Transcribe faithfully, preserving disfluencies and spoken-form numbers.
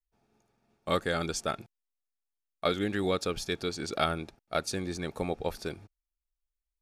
Okay, I understand. I was going through WhatsApp status and I'd seen this name come up often.